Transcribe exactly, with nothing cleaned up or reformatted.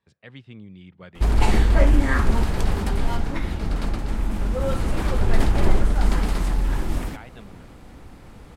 Everything you need, whether you... guide them.